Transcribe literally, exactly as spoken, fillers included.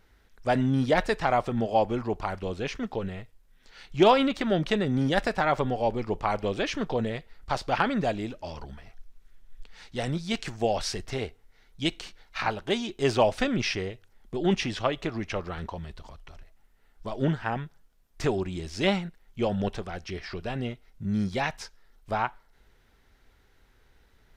و نیت طرف مقابل رو پردازش میکنه، یا اینه که ممکنه نیت طرف مقابل رو پردازش میکنه پس به همین دلیل آرومه. یعنی یک واسطه، یک حلقه اضافه میشه به اون چیزهایی که ریچارد رنکام اعتقاد داره و اون هم تئوری ذهن یا متوجه شدن نیت و